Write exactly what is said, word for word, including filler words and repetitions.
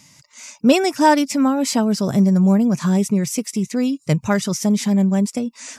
Mainly cloudy tomorrow. Showers will end in the morning with highs near sixty-three, then partial sunshine on Wednesday